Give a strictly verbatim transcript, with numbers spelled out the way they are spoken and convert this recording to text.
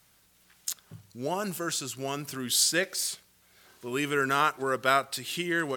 one, verses one through six. Believe it or not, we're about to hear what